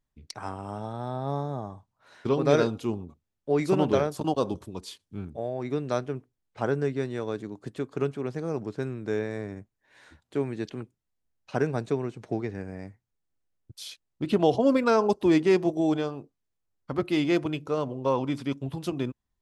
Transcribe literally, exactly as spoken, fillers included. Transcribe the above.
아. 어, 그런 게 나는 나는 좀 어, 이거는 선호도야. 나랑, 선호가 높은 거지. 음. 어, 이건 난 좀 다른 의견이어가지고 그쪽 그런 쪽으로 생각을 못 했는데 좀 이제 좀 다른 관점으로 좀 보게 되네. 그치. 이렇게 뭐 허무맹랑한 것도 얘기해보고 그냥 가볍게 얘기해보니까 뭔가 우리 둘이 공통점도 있는